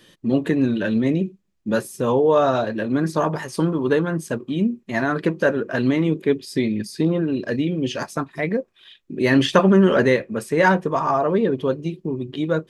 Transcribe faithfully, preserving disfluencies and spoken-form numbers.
ممكن الألماني. بس هو الألماني صراحة بحسهم بيبقوا دايما سابقين. يعني أنا ركبت ألماني وركبت صيني. الصيني القديم مش أحسن حاجة، يعني مش هتاخد منه الأداء، بس هي هتبقى عربية بتوديك وبتجيبك.